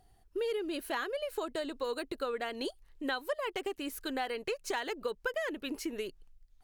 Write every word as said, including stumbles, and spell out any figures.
మీరు మీ ఫ్యామిలీ ఫోటోలు పోగొట్టుకోవడాన్ని నవ్వులాటగా తీసుకున్నారంటే చాలా గొప్పగా అనిపించింది.